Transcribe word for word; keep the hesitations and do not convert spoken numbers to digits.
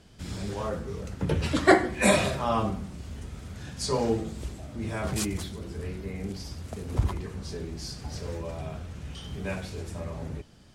Water cooler. um, so we have these, what is it, eight games in eight different cities. So, uh, and actually it's not a home game.